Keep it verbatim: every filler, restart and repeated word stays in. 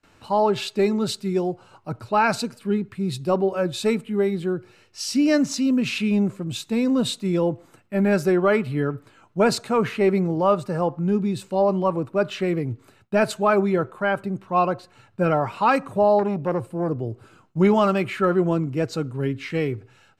polished stainless steel, a classic three-piece double-edged safety razor, C N C machine from stainless steel, and as they write here, West Coast Shaving loves to help newbies fall in love with wet shaving. That's why we are crafting products that are high quality but affordable. We want to make sure everyone gets a great shave.